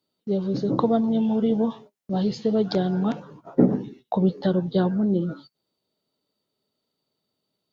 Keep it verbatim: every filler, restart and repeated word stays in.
yavuze ko bamwe muri bo bahise bajyanwa ku bitaro bya Munini